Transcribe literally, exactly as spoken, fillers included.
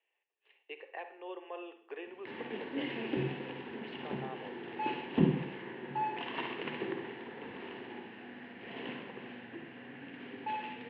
एक abnormal granules बनने लगता है, इसका नाम है